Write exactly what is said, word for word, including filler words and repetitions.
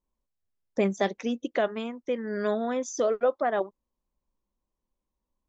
Pensar críticamente no es solo para